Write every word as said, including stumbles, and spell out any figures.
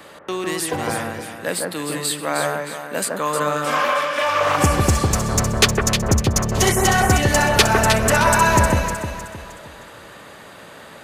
Do this right, let's do this right, let's go to. This I feel like I die.